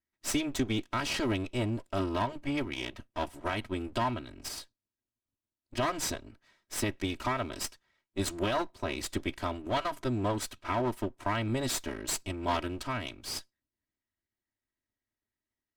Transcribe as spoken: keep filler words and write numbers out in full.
seem to be ushering in a long period of right-wing dominance. Johnson, said The Economist, is well placed to become one of the most powerful prime ministers in modern times.